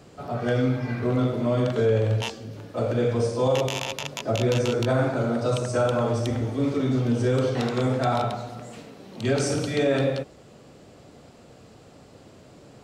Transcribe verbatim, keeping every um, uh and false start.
Avem împreună cu noi pe fratele păstor Gabriel Zărgan, care în această seară va vesti Cuvântul lui Dumnezeu și ne rugăm ca El să fie